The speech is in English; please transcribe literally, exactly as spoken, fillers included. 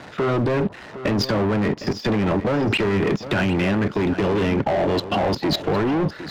for a bit. And so when it's sitting in a learning period, it's dynamically building all those policies for you.